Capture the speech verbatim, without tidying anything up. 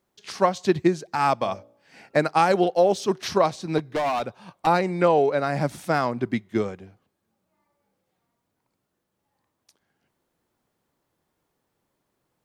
trusted his Abba, and I will also trust in the God I know and I have found to be good.